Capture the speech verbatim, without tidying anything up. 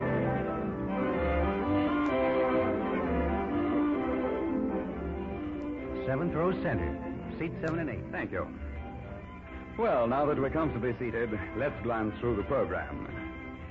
Seventh row center. Seat seven and eight. Thank you. Well, now that we're comfortably seated, let's glance through the program.